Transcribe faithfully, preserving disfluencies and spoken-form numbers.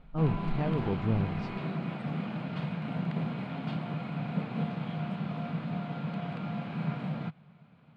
Oh, terrible drugs.